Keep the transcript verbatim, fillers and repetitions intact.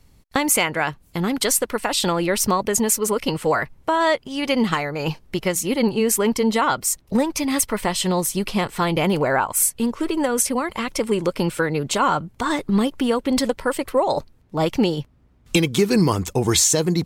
I'm Sandra, and I'm just the professional your small business was looking for. But you didn't hire me because you didn't use LinkedIn Jobs. LinkedIn has professionals you can't find anywhere else, including those who aren't actively looking for a new job, but might be open to the perfect role, like me. In a given month, over seventy